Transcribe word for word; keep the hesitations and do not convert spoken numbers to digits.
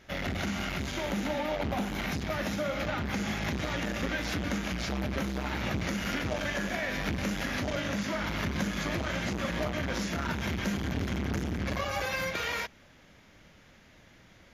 Storms roll over, skies turn black. Flying permission, shut the back. You got me ahead, you caught in a trap. So wait until the bottom of the stack.